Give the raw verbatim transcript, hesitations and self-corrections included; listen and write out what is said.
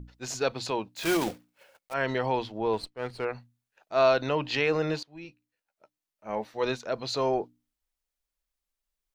This is episode two. I am your host, Will Spencer. Uh, no Jalen this week. Uh, for this episode,